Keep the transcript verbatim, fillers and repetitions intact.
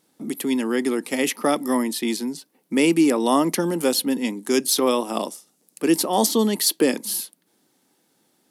between the regular cash crop growing seasons may be a long-term investment in good soil health, but it's also an expense.